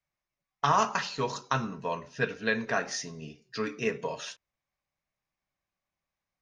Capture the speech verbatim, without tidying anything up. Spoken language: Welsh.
A allwch anfon ffurflen gais i mi drwy e-bost?